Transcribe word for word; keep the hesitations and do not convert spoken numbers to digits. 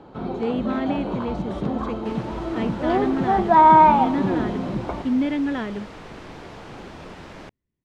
ദൈവാലയത്തിലെ ശുശ്രൂഷയ്ക്ക് കൈത്താളങ്ങളാലും വീണകളാലും കിന്നരങ്ങളാലും